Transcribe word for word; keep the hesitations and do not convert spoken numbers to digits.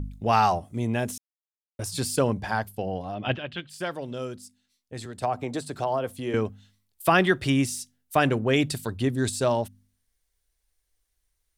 Wow. I mean, that's that's just so impactful. Um, I, I took several notes as you were talking, just to call out a few. Find your peace. Find a way to forgive yourself.